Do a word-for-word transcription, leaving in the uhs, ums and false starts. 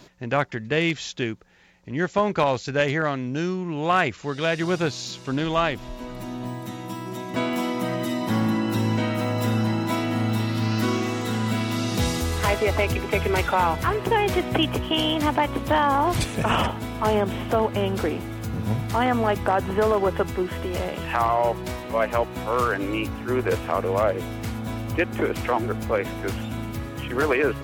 and Doctor Dave Stoop. And your phone calls today here on New Life. We're glad you're with us for New Life. Hi there, thank you for taking my call. I'm sorry to speak to Kane. How about yourself? Oh, I am so angry. Mm-hmm. I am like Godzilla with a bustier. How do I help her and me through this? How do I get to a stronger place? Because she really is